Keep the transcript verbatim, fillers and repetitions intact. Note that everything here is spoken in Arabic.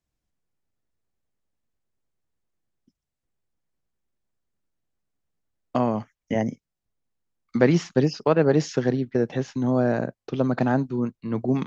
اه يعني باريس باريس وضع باريس غريب كده، تحس ان هو طول لما كان عنده نجوم